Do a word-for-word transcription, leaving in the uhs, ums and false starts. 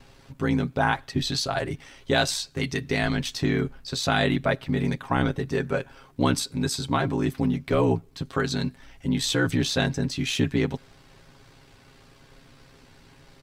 bring them back to society. Yes, they did damage to society by committing the crime that they did, but once, and this is my belief, when you go to prison and you serve your sentence, you should be able